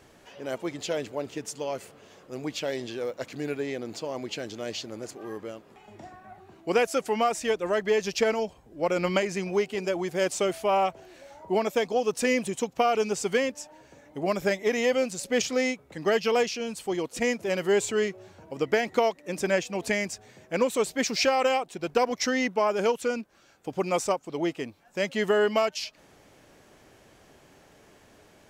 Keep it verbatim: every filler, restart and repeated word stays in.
You know, if we can change one kid's life, then we change a, a community, and in time we change a nation, and that's what we're about. Well, that's it from us here at the Rugby Edge channel. What an amazing weekend that we've had so far. We want to thank all the teams who took part in this event. We want to thank Eddie Evans especially. Congratulations for your tenth anniversary of the Bangkok International Tent. And also a special shout out to the Doubletree by the Hilton for putting us up for the weekend. Thank you very much.